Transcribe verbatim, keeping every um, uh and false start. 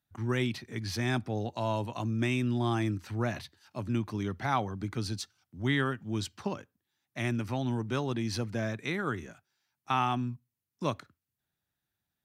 great example of a mainline threat of nuclear power because it's where it was put and the vulnerabilities of that area. Um, look,